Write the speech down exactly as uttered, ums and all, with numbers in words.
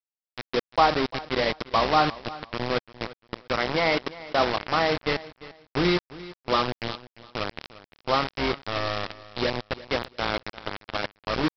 Падаете, теряете баланс, роняетесь, да, ломаете, вы план, план, я не совсем знаю, по-русски,